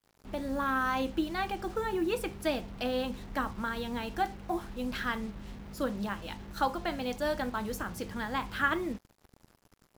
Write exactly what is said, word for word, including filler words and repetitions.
เป็นไรปีหน้าแกก็เพิ่งอายุยี่สิบเจ็ดเองกลับมายังไงก็โอ้ยังทันส่วนใหญ่อะเขาก็เป็นเมเนเจอร์กันตอนอายุสามสิบทั้งนั้นแหละทัน